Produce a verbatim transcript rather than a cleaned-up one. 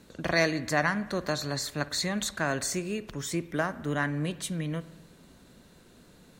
Realitzaran totes les flexions que els sigui possible durant mig minut.